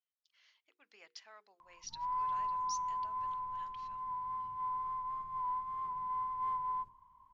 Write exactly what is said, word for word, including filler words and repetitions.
It would be a terrible waste if good items end up in a landfill.